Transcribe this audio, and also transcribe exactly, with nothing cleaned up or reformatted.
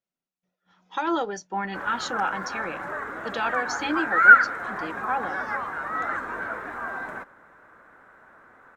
Harlow was born in Oshawa, Ontario, the daughter of Sandy Herbert and David Harlow.